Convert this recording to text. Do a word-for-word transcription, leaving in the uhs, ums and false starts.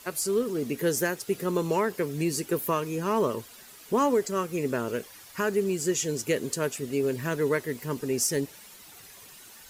Absolutely, because that's become a mark of Music of Foggy Hollow. While we're talking about it, how do musicians get in touch with you, and how do record companies send